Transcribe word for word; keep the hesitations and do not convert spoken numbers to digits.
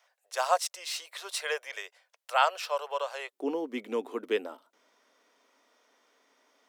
জাহাজটি শীঘ্র ছেড়ে দিলে ত্রাণ সরবরাহে কোনো বিঘ্ন ঘটবে না।